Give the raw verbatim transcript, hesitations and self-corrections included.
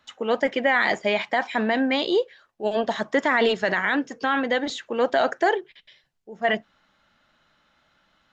شوكولاته كده سيحتها في حمام مائي، وقمت حطيتها عليه، فدعمت الطعم ده بالشوكولاته اكتر وفردت.